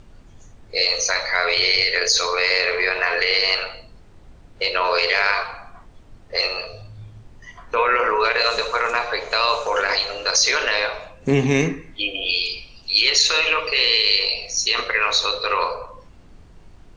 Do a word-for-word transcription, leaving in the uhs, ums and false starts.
en San Javier, El Soberbio, en Alén, en Oberá, en todos los lugares donde fueron afectados por las inundaciones, ¿no? Uh-huh. y, y eso es lo que siempre nosotros